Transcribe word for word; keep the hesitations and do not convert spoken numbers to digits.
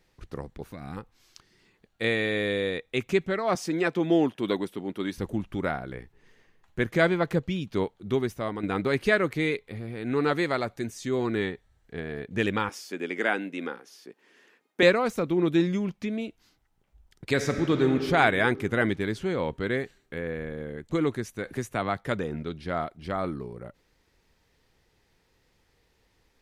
purtroppo fa, eh, e che però ha segnato molto da questo punto di vista culturale, perché aveva capito dove stavamo andando. È chiaro che eh, non aveva l'attenzione eh, delle masse, delle grandi masse, però è stato uno degli ultimi che ha saputo denunciare anche tramite le sue opere eh, quello che, sta- che stava accadendo già, già allora.